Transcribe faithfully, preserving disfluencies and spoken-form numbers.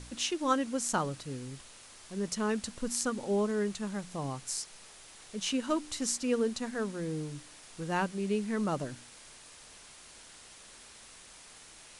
What she wanted was solitude, and the time to put some order into her thoughts, and she hoped to steal into her room without meeting her mother.